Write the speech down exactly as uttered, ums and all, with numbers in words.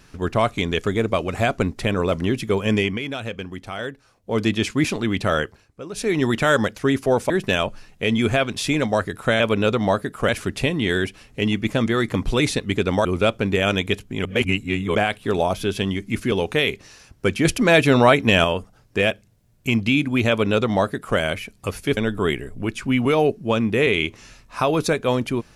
we're talking, they forget about what happened ten or eleven years ago, and they may not have been retired, or they just recently retired. But let's say in your retirement three, four, five years now, and you haven't seen a market crash, another market crash for ten years, and you become very complacent because the market goes up and down and gets, you know, big, you, you back your losses and you, you feel okay. But just imagine right now that indeed we have another market crash of fifty percent or greater, which we will one day. How is that going to